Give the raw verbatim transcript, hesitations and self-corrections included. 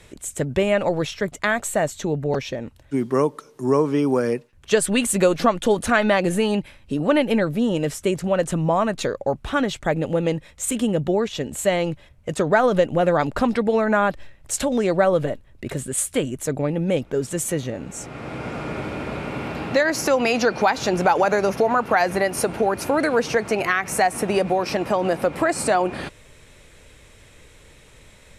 It's to ban or restrict access to abortion. We broke Roe v. Wade. Just weeks ago, Trump told Time magazine he wouldn't intervene if states wanted to monitor or punish pregnant women seeking abortion, saying it's irrelevant whether I'm comfortable or not. It's totally irrelevant because the states are going to make those decisions. There are still major questions about whether the former president supports further restricting access to the abortion pill mifepristone.